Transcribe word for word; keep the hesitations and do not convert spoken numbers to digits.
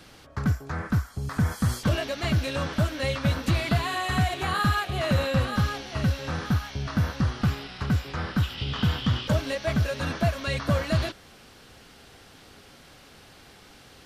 பெற்றதில் பெருமை கொள்ளது